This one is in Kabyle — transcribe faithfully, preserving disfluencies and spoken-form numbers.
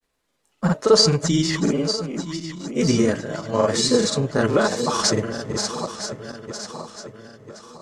Aṭas n tyifin i d-yerra uɛessas n terbaɛt texṣimt.